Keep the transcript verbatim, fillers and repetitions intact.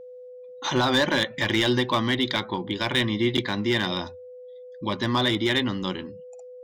Halaber, Erdialdeko Amerikako bigarren hiririk handiena da, Guatemala hiriaren ondoren.